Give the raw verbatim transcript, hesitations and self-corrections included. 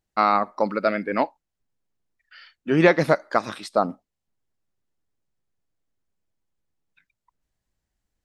Ah, completamente no. Yo diría que Za- Kazajistán.